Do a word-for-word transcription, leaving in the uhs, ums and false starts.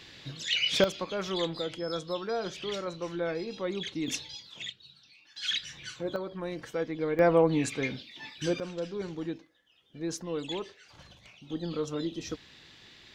Сейчас покажу вам, как я разбавляю, что я разбавляю, и пою птиц. Это вот мои, кстати говоря, волнистые. В этом году им будет весной год. Будем разводить еще